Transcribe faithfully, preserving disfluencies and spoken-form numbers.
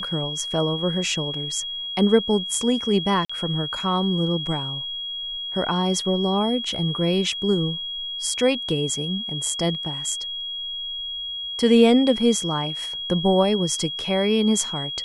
curls fell over her shoulders and rippled sleekly back from her calm little brow. Her eyes were large and grayish-blue, straight-gazing and steadfast. To the end of his life, the boy was to carry in his heart